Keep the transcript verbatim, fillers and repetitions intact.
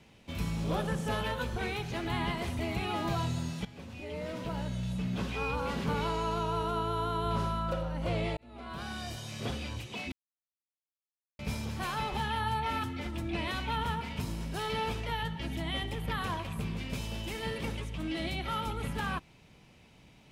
Was the son of a preacher man. He was, he was, uh-huh, he was. How well I remember the look that was in his eyes. Didn't get this from me, hold the slide.